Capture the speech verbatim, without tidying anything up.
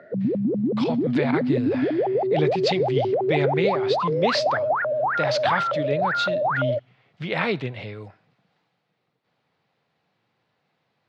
Kropværket, eller de ting, vi bærer med os, de mister deres kraft, jo længere tid vi, vi er i den have.